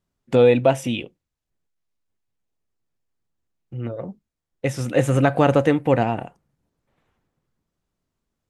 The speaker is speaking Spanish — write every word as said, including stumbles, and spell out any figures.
Todo el vacío, ¿no? Eso es- esa es la cuarta temporada.